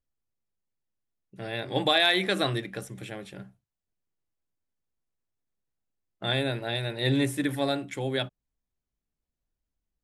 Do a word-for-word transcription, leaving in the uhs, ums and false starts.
Aynen. O bayağı iyi kazandıydık Kasımpaşa maçına. Aynen aynen. El Nesiri falan şov yaptı.